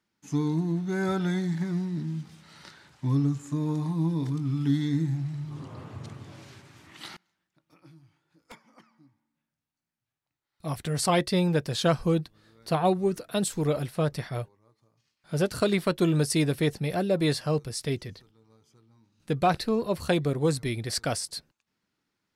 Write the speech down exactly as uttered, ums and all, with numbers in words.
المغضوب عليهم ولا الضالين. After reciting the Tashahhud, Ta'awudh and Surah Al-Fatiha, Hazrat Khalifatul Masih the Fifth, may Allah be his helper, stated, the Battle of Khaybar was being discussed.